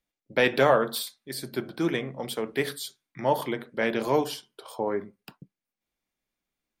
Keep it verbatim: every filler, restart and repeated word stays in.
Bij darts is het de bedoeling om zo dichtst mogelijk bij de roos te gooien.